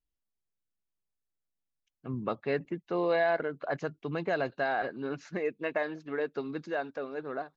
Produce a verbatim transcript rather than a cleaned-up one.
बकैती तो यार, अच्छा तुम्हें क्या लगता है इतने टाइम से जुड़े, तुम भी तो जानते होंगे थोड़ा।